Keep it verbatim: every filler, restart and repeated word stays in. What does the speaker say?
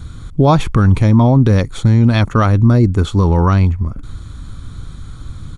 Washburn came on deck soon after I had made this little arrangement.